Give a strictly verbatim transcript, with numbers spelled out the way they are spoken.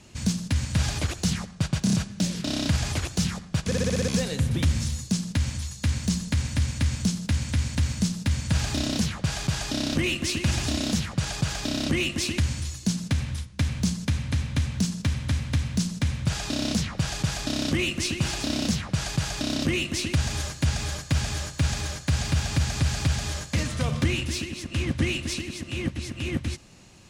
Dennis Beats. Beats. Beats. Beats. Beats. It's the beats. Beats. Beats.